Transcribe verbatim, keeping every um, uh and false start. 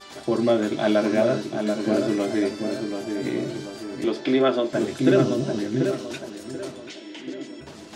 forma de alargada, alargada, por eso lo hace, por eso lo hace, eh, los climas son tan extremos, son tan extremos.